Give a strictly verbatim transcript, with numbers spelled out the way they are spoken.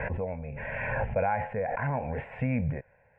was on me. But I said, I don't receive it.